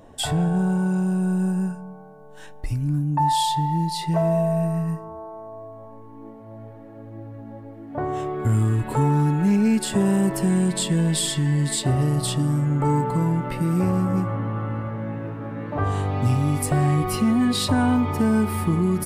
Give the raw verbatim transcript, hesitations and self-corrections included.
这冰冷的世界，如果你觉得这世界真不公平，你在天上的父